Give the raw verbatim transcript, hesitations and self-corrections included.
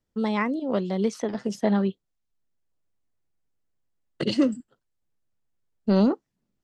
ما يعني ولا لسه داخل ثانوي؟ هم؟